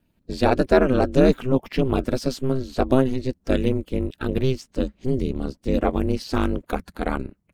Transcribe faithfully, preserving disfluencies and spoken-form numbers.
زیادٕ تر لدٲخۍ لُکھ چھِ مدرسس منٛز زبانہِ ہٕنٛزِ تعلیٖم کِنۍ انگریزی تہٕ ہِندی منٛز تہِ روانی سان کتھ کران۔